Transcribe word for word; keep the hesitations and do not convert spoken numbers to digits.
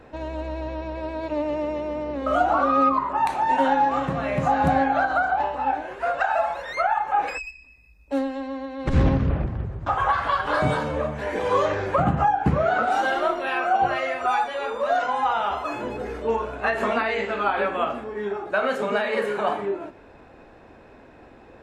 哎，重来一次吧，要不，咱们重来一次吧。